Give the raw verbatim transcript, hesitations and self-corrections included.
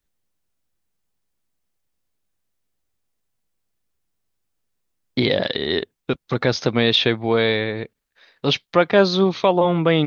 Yeah, eh, por acaso também achei bué. Eles por acaso falam bem